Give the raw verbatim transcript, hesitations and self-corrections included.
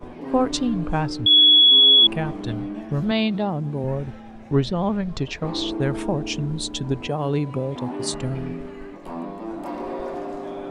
Fourteen passengers and the captain remained on board, resolving to trust their fortunes to the jolly boat at the stern.